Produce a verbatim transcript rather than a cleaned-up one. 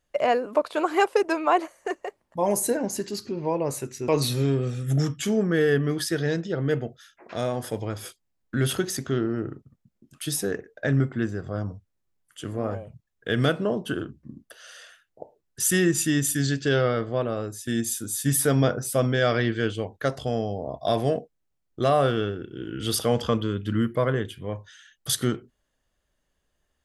elle. Donc tu n'as rien fait de mal. Bah, on sait, on sait tous que voilà, cette phrase veut, veut tout, mais, mais aussi rien dire. Mais bon, euh, enfin bref. Le truc, c'est que, tu sais, elle me plaisait vraiment. Tu vois. Ouais. Et maintenant, tu- si, si, si j'étais, euh, voilà, si, si si ça m'a- ça m'est arrivé genre quatre ans avant, là, euh, je serais en train de, de lui parler, tu vois. Parce que